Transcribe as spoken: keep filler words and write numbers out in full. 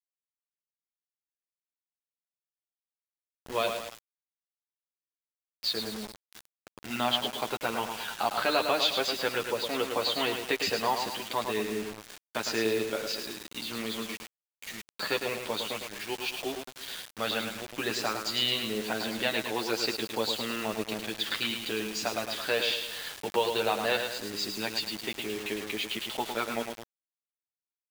Ouais. C'est le nom. Non, je comprends totalement. Après, là-bas, je sais pas si tu aimes le poisson. Le poisson est excellent. C'est tout le temps des... Enfin, c'est... Bah, c'est... Ils ont, ils ont du... du très bon poisson du jour, je trouve. Moi, j'aime beaucoup les sardines. Et... Enfin, j'aime bien les grosses assiettes de poisson avec un peu de frites, une salade fraîche au bord de la mer. C'est, c'est des activités que, que, que je kiffe trop faire, moi.